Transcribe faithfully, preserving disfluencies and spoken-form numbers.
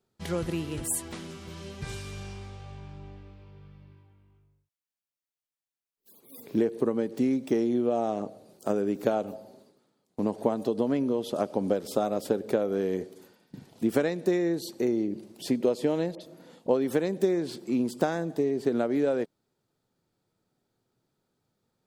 Rodríguez. Les prometí que iba a dedicar unos cuantos domingos a conversar acerca de diferentes eh, situaciones o diferentes instantes en la vida de